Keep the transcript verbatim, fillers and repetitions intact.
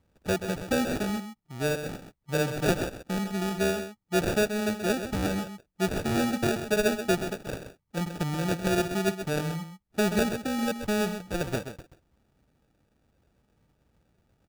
the person there, the destiny there, the heaven, the time, the time, the purpose, and communicated to the king, presenting the proof of it.